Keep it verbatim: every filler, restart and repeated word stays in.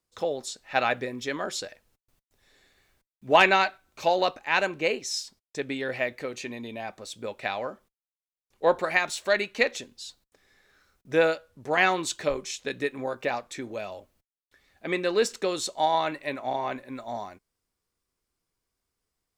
Colts had I been Jim Irsay. Why not call up Adam Gase to be your head coach in Indianapolis, Bill Cowher? Or perhaps Freddie Kitchens, the Browns coach that didn't work out too well. I mean, the list goes on and on and on.